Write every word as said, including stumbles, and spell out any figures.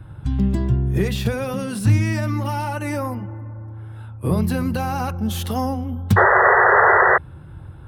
Ich höre sie im Radio und im Datenstrom.